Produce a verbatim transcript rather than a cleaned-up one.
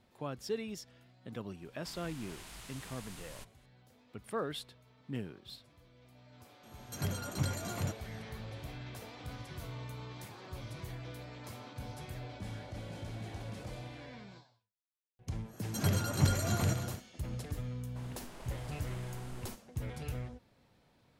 Quad Cities, and W S I U in Carbondale. But first, news.